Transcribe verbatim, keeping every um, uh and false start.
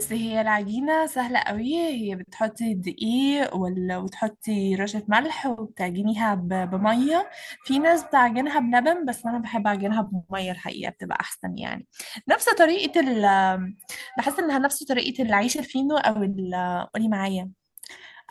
بس هي العجينة سهلة قوي. هي بتحطي دقيق ولا وتحطي رشة ملح وبتعجنيها ب- بمية. في ناس بتعجنها بلبن بس أنا بحب أعجنها بمية، الحقيقة بتبقى أحسن يعني. نفس طريقة ال بحس إنها نفس طريقة العيش الفينو أو ال قولي معايا